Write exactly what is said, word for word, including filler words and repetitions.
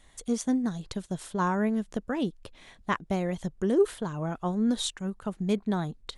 is the night of the flowering of the brake, that beareth a blue flower on the stroke of midnight.